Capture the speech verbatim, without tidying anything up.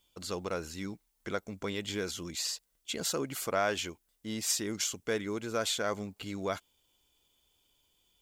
ao Brasil pela Companhia de Jesus. Tinha saúde frágil e seus superiores achavam que o